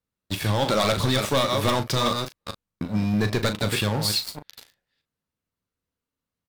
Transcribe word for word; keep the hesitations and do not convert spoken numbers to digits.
différentes. Alors la première fois, Valentin n'était pas de confiance.